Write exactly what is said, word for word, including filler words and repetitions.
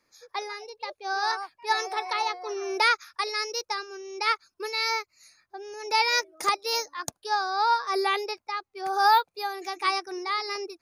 Alandi tapyo, pion kaya kunda, alandi tamunda, muna muna khadi akyo, alandi tapyo, pion kaya kunda, alandi